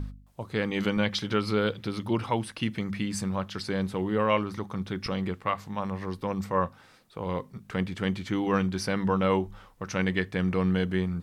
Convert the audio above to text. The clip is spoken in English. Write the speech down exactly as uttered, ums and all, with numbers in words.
Okay, and even actually there's a there's a good housekeeping piece in what you're saying. So we are always looking to try and get profit monitors done for, so twenty twenty-two, we're in December now, we're trying to get them done maybe in